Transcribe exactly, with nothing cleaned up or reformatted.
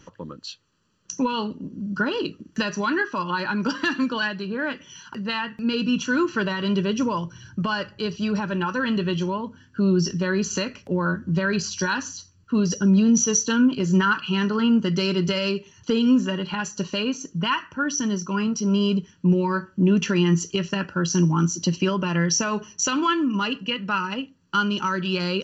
supplements. Well, great. That's wonderful. I, I'm, glad, I'm glad to hear it. That may be true for that individual. But if you have another individual who's very sick or very stressed, whose immune system is not handling the day-to-day things that it has to face, that person is going to need more nutrients if that person wants to feel better. So someone might get by on the R D A